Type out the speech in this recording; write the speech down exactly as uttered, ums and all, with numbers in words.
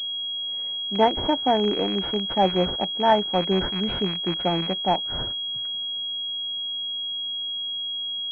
Night Safari admission charges apply for those wishing to join the talks.